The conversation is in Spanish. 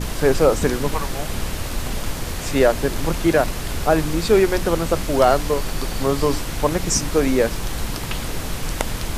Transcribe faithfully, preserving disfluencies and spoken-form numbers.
se, se, sería el mejor move si hacen, porque mira, al inicio obviamente van a estar jugando unos dos, ponle que cinco días.